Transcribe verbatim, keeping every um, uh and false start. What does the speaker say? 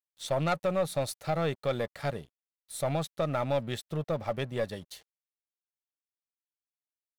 ସନାତନ ସଂସ୍ଥାର ଏକ ଲେଖାରେ ସମସ୍ତ ନାମ ବିସ୍ତୃତ ଭାବେ ଦିଆଯାଇଛି ।